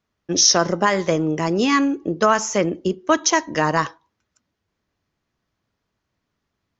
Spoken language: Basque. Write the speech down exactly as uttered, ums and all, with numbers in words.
Sorbalden gainean doazen ipotxak gara.